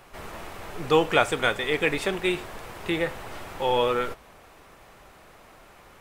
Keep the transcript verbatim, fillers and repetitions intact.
दो क्लासें बनाते हैं, एक एडिशन की, ठीक है, और